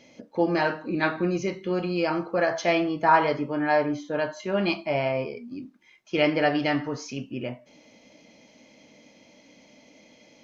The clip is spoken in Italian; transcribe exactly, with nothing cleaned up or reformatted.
come al- in alcuni settori ancora c'è in Italia, tipo nella ristorazione, è- ti rende la vita impossibile.